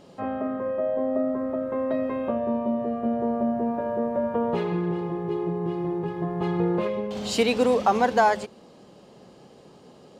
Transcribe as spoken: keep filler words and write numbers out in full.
Shri गुरु Amar Das जी